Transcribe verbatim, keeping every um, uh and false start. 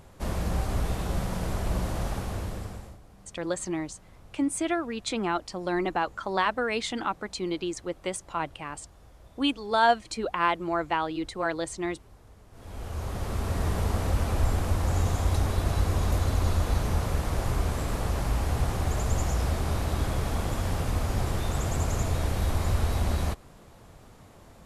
Listeners, consider reaching out to learn about collaboration opportunities with this podcast. We'd love to add more value to our listeners.